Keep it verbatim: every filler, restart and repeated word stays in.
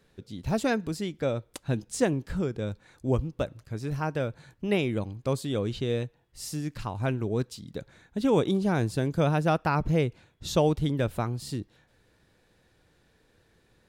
它虽然不是一个很正课的文本，可是它的内容都是有一些思考和逻辑的，而且我印象很深刻，它是要搭配收听的方式。